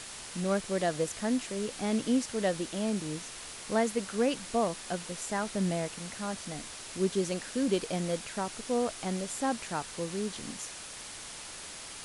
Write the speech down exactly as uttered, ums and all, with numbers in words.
Northward of this country and eastward of the Andes lies the great bulk of the South American continent, which is included in the tropical and the subtropical regions.